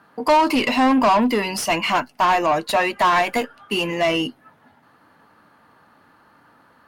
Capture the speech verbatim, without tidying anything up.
高鐵香港段乘客帶來最大的便利